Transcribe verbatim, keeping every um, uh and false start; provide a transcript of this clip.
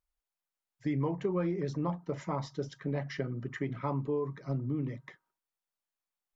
The motorway is not the fastest connection between Hamburg and Munich.